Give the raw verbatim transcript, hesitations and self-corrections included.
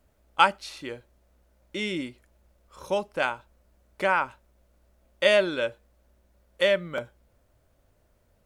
Atsje, I, Gotha, K, Elle, Emme